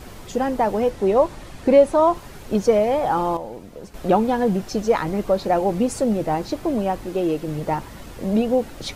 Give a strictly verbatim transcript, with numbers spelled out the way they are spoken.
배출한다고 했고요. 그래서 이제 어, 영향을 미치지 않을 것이라고 믿습니다. 식품의약국의 얘기입니다. 미국